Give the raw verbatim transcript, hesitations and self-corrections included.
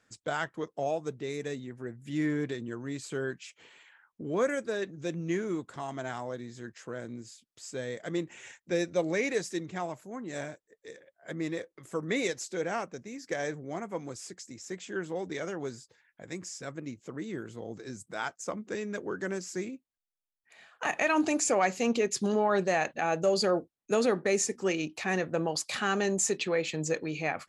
It's backed with all the data you've reviewed in your research. What are the, the new commonalities or trends, say? I mean, the, the latest in California, I mean, it, for me, it stood out that these guys, one of them was sixty-six years old. The other was, I think, seventy-three years old. Is that something that we're going to see? I, I don't think so. I think it's more that uh, those are Those are basically kind of the most common situations that we have.